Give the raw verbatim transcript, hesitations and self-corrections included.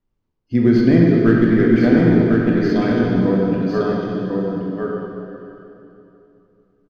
He was named the Brigadier General, the Brigadier assigned to the Northern Department.